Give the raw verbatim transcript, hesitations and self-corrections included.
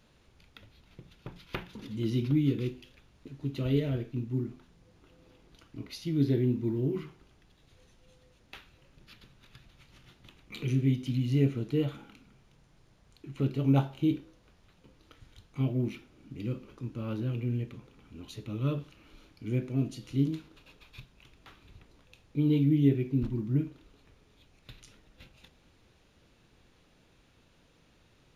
des aiguilles avec une couturière avec une boule. Donc si vous avez une boule rouge, je vais utiliser un flotteur, un flotteur marqué en rouge. Mais là, comme par hasard, je ne l'ai pas. Alors c'est pas grave, je vais prendre cette ligne, une aiguille avec une boule bleue,